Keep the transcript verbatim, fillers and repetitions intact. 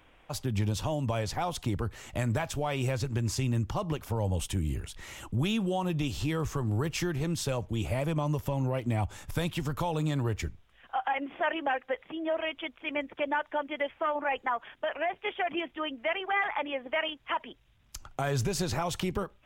hostage in his home by his housekeeper, and that's why he hasn't been seen in public for almost two years. We wanted to hear from Richard himself. We have him on the phone right now. Thank you for calling in, Richard. Uh, I'm sorry, Mark, but Senior Richard Simmons cannot come to the phone right now. But rest assured, he is doing very well, and he is very happy. Uh, is this his housekeeper?